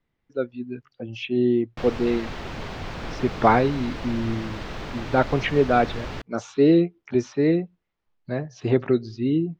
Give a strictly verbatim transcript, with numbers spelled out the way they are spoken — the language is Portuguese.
Da vida, a gente poder ser pai e e dar continuidade, né, nascer, crescer, né, se reproduzir